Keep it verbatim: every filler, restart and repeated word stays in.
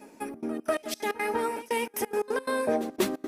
Wish I won't take too long.